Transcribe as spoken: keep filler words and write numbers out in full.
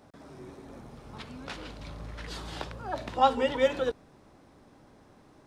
पाँच मेरी मेरी तो